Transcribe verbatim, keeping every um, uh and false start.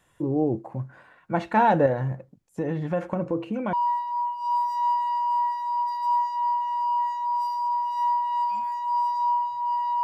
louco. Mas, cara, a gente vai ficando um pouquinho mais.